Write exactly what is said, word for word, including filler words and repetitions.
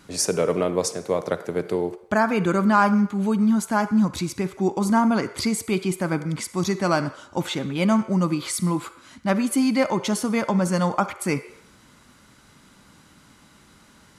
že se dorovnat vlastně tu atraktivitu. Právě dorovnání původního státního příspěvku oznámili tři z pěti stavebních spořitelen, ovšem jenom u nových smluv. Navíc jde o časově omezenou akci.